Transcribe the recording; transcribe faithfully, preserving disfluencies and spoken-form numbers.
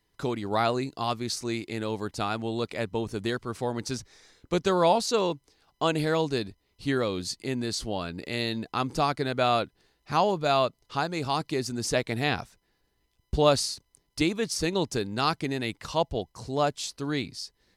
Cody Riley, obviously, in overtime. We'll look at both of their performances. But there were also unheralded heroes in this one. And I'm talking about, how about Jaime Jaquez in the second half? Plus, David Singleton knocking in a couple clutch threes.